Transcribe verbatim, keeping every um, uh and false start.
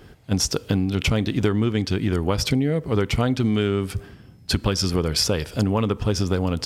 and st- and they're trying to either moving to either Western Europe or they're trying to move to places where they're safe. And one of the places they wanted